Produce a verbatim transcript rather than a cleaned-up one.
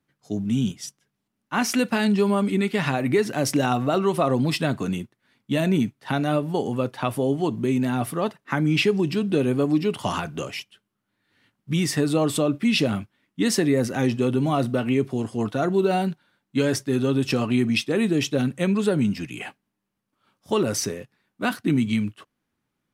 خوب نیست. اصل پنجمم اینه که هرگز اصل اول رو فراموش نکنید. یعنی تنوع و تفاوت بین افراد همیشه وجود داره و وجود خواهد داشت. بیست هزار سال پیشم یه سری از اجداد ما از بقیه پرخورتر بودن یا استعداد چاقی بیشتری داشتن، امروز هم اینجوریه. خلاصه وقتی میگیم